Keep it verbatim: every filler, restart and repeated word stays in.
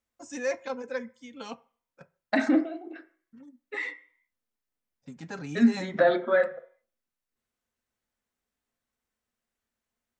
Sí, déjame tranquilo. Sí, qué terrible. Sí, tal cual.